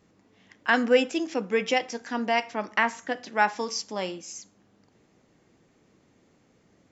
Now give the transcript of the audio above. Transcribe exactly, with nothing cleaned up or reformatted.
I'm waiting for Bridgette to come back from Ascott Raffles Place